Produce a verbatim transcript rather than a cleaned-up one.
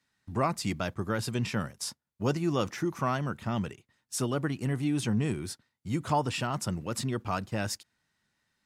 Brought to you by Progressive Insurance. Whether you love true crime or comedy, celebrity interviews or news, you call the shots on what's in your podcast.